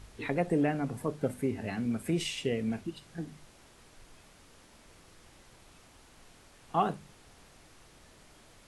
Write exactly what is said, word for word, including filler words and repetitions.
الحاجات اللي انا بفكر فيها، يعني مفيش مفيش حاجة. اه